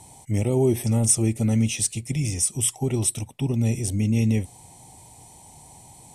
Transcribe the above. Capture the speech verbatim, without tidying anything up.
Мировой финансово-экономический кризис ускорил структурные изменения в